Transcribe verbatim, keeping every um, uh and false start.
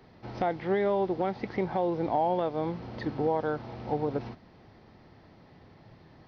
So I drilled one sixteenth holes in all of them to water over the